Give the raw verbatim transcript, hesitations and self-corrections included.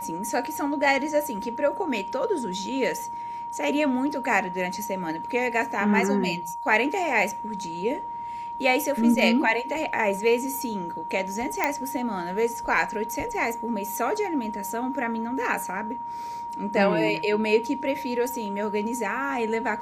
sim, só que são lugares, assim, que pra eu comer todos os dias, sairia muito caro durante a semana, porque eu ia gastar mais ou menos quarenta reais por dia. E aí, se eu fizer uhum. quarenta reais vezes cinco, que é duzentos reais por semana, vezes quatro, oitocentos reais por mês só de alimentação, pra mim não dá, sabe? Então, hum. eu, eu meio que prefiro, assim, me organizar e levar